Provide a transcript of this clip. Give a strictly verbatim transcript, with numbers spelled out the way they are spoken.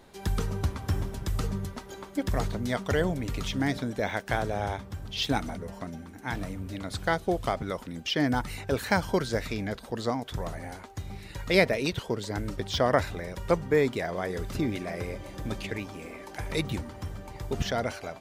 يبراتم يقرأو ميكي شمايتون ده حقالا شلما لوخن أنا يمني نسكافو قابل لوخني بشينا الخا خرزة خينة خرزان طرايا أيا دايت خرزان بتشارخ له طب جاوايا وتيوي لاي مكرية قائديوم وبشارخ له